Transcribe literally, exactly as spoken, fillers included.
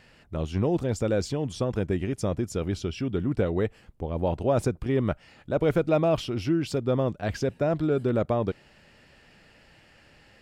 dans une autre installation du Centre intégré de santé et de services sociaux de l'Outaouais pour avoir droit à cette prime. La préfète Lamarche juge cette demande acceptable de la part de